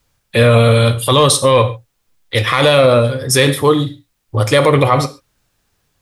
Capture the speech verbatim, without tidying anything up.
آه خلاص اه. الحالة زي الفل، وهتلاقيها برضه حافظة.